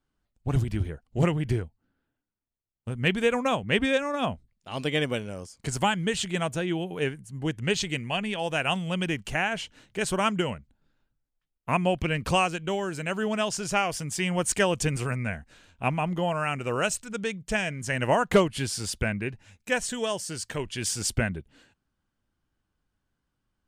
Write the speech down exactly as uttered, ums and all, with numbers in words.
What do we do here? What do we do? Maybe they don't know. Maybe they don't know. I don't think anybody knows. Because if I'm Michigan, I'll tell you, if it's with Michigan money, all that unlimited cash, guess what I'm doing? I'm opening closet doors in everyone else's house and seeing what skeletons are in there. I'm, I'm going around to the rest of the Big Ten saying, if our coach is suspended, guess who else's coach is suspended?